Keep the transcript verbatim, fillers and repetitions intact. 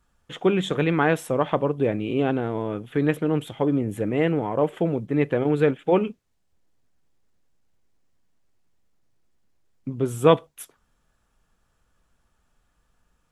مش كل اللي شغالين معايا الصراحة برضو، يعني ايه، انا في ناس منهم صحابي من زمان واعرفهم والدنيا تمام وزي الفل. بالظبط.